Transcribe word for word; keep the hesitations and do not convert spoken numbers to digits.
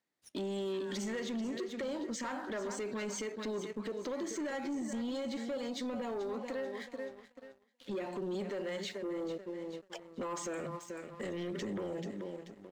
E precisa de muito tempo, sabe, para você conhecer tudo, porque toda cidadezinha é diferente uma da outra. E a comida, né, tipo, nossa, é muito bom.